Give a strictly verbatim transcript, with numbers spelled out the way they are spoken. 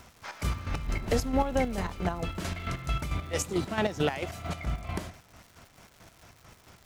It's more than that now. The steel fan is live.